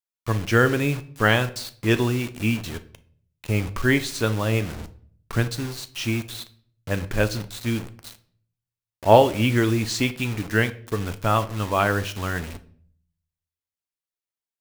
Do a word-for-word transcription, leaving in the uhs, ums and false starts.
From Germany, France, Italy, Egypt came priests and laymen, princes, chiefs, and peasant students, all eagerly seeking to drink from the fountain of Irish learning.